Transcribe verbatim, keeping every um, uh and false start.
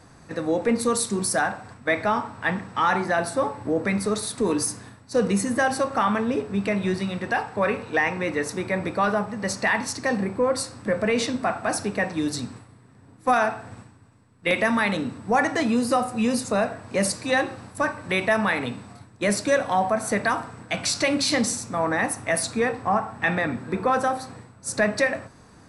The open source tools are Weka and R is also open source tools. So this is also commonly we can using into the query languages. We can, because of the, the statistical records preparation purpose, we can using. For data mining, what is the use of use for S Q L for data mining? S Q L offers set of extensions known as S Q L or M M because of structured